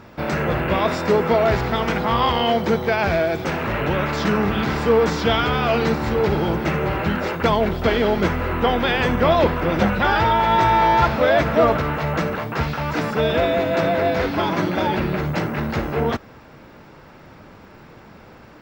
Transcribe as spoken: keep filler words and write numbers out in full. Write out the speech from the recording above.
The Boston boy's coming home to dad. What you eat, so shall your soul. Please don't fail me, go man go, 'cause I can't wake up to save my life.